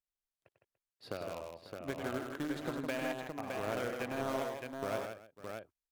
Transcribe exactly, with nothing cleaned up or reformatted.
So, so Victor Cruz coming back, coming back, right, right, right.